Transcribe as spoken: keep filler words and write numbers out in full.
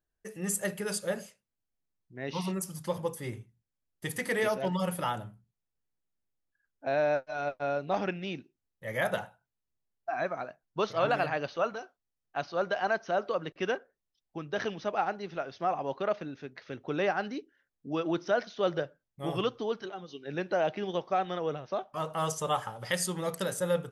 نسأل كده سؤال. معظم ماشي. الناس بتتلخبط فيه. تفتكر ايه اطول اسأل. نهر في العالم؟ آه آه نهر النيل. يا جدع. لا، عيب على، بص يا اقول عم لك على حاجه. السؤال ده السؤال ده انا اتسالته قبل كده. كنت داخل مسابقه عندي في الع- اسمها العباقره في ال- في, في الكليه عندي. و- واتسالت السؤال ده اه وغلطت وقلت الامازون اللي انت اكيد متوقع ان انا اقولها صح. اه آه، الصراحة بحسه من اكتر الاسئلة اللي